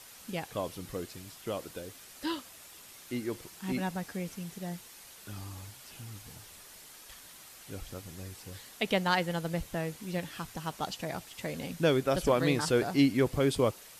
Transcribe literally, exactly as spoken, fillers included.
yeah. carbs and proteins throughout the day. Eat your. I haven't eat. had my creatine today. Oh, terrible. You have to have it later. Again, that is another myth, though. You don't have to have that straight after training. No, that's what I mean. Really so eat your post-work